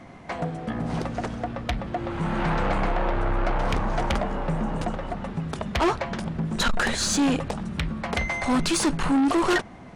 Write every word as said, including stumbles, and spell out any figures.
어? 저 글씨 어디서 본 것 같...